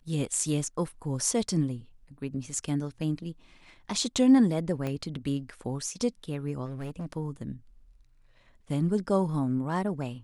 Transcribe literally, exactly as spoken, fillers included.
Yes, yes, of course, certainly, agreed Missus Kendall faintly, as she turned and led the way to the big four-seated carryall waiting for them. Then we'll go home right away.